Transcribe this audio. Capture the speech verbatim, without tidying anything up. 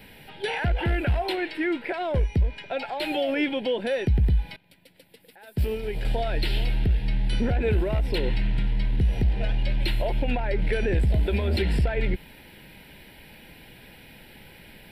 After an oh and two count, an unbelievable hit. Absolutely clutch. Brennan Russell. Oh my goodness, the most exciting.